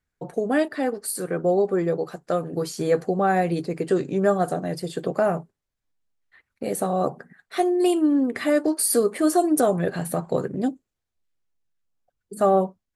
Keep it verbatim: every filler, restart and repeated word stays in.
보말 칼국수를 먹어보려고 갔던 곳이에요. 보말이 되게 좀 유명하잖아요, 제주도가. 그래서 한림 칼국수 표선점을 갔었거든요. 그래서